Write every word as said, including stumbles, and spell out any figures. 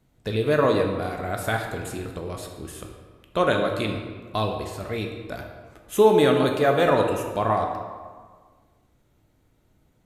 Eli verojen määrää sähkönsiirtolaskuissa. Todellakin alvissa riittää. Suomi on oikea verotusparati.